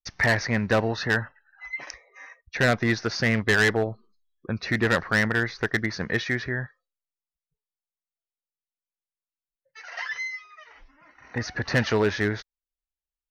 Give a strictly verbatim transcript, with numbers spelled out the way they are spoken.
It's passing in doubles here. Try not to use the same variable in two different parameters. There could be some issues here. It's potential issues.